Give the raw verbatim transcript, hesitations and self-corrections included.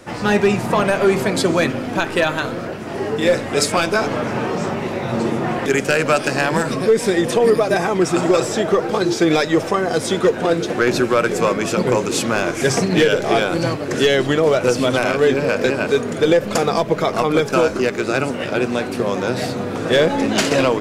Maybe find out who he thinks will win, Pacquiao Hatton. Yeah, let's find out. Did he tell you about the hammer? Listen, he told me about the hammer, so you got a secret punch, saying like you're throwing out a secret punch. Razor Ruddock taught me something called the smash. Yes, yeah, yeah, yeah. I, we know yeah, we know about the smash. smash. Man. Yeah, the, yeah. The, the left kind of uppercut, uppercut come left hook. Yeah, because I don't, I didn't like throwing this. Yeah. And you can't always